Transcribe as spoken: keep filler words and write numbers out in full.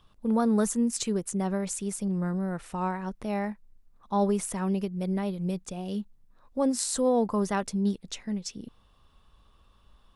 When one listens to its never-ceasing murmur far out there, always sounding at midnight and midday, one's soul goes out to meet eternity.